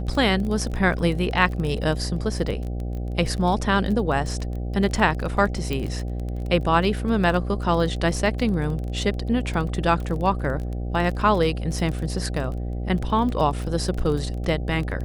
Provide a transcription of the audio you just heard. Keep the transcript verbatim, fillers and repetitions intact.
Plan was apparently the acme of simplicity. A small town in the West, an attack of heart disease, a body from a medical college dissecting room shipped in a trunk to Doctor Walker by a colleague in San Francisco and palmed off for the supposed dead banker.